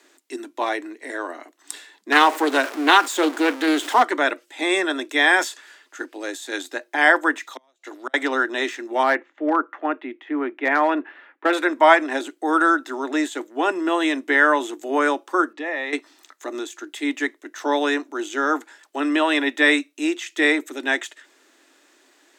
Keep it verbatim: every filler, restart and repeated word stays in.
in the Biden era. Now for the not-so-good news, talk about a pain in the gas. triple A says the average cost of regular nationwide, four dollars and twenty-two cents a gallon. President Biden has ordered the release of one million barrels of oil per day from the Strategic Petroleum Reserve, one million a day each day for the next